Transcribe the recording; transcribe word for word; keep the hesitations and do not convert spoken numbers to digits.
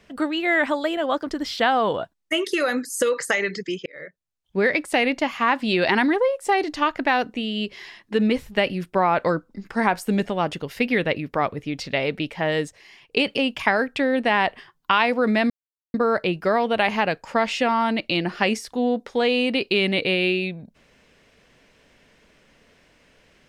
Greer, Helena, welcome to the show. Thank you. I'm so excited to be here. We're excited to have you. And I'm really excited to talk about the the myth that you've brought, or perhaps the mythological figure that you've brought with you today, because it's a character that I remember a girl that I had a crush on in high school played in a